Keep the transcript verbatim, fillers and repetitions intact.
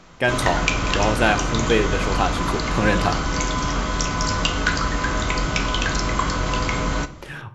干炒，然后再烘焙的手法去做烹饪它。